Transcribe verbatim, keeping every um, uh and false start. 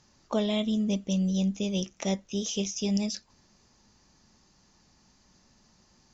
Escolar independiente de Katy Gestiones